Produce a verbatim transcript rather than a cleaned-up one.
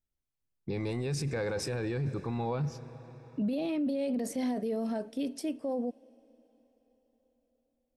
Bien, bien, Jessica, gracias a Dios. ¿Y tú cómo vas? Bien, bien, gracias a Dios. Aquí, chico, bu-